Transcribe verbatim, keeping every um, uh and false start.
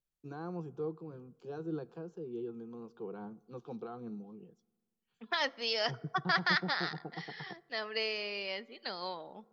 Nada y todo con el gas de la casa y ellos mismos nos cobraban, nos compraban el mall y así. Así va. No, hombre, así no.